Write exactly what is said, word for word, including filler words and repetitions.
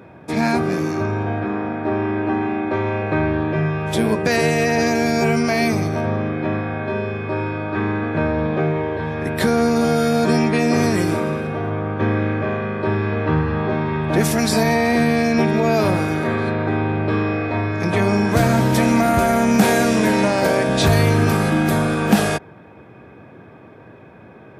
Happy to a better man. It couldn't be any difference than it was. And you're wrapped in my memory like chains.